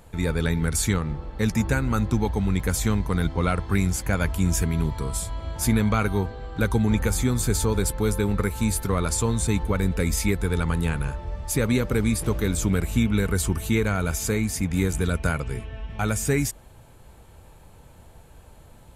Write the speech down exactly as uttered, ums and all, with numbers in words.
Día de la inmersión, el Titán mantuvo comunicación con el Polar Prince cada quince minutos. Sin embargo, la comunicación cesó después de un registro a las once y cuarenta y siete de la mañana. Se había previsto que el sumergible resurgiera a las seis y diez de la tarde. A las seis